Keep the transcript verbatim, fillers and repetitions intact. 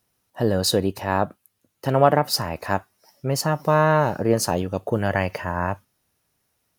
ฮัลโหลสวัสดีครับธนวัฒน์รับสายครับไม่ทราบว่าเรียนสายอยู่กับคุณอะไรครับ